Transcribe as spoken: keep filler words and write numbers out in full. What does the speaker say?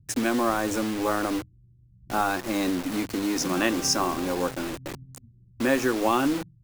memorize them, learn them, uh, and you can use them on any song. They'll work on anything. Measure one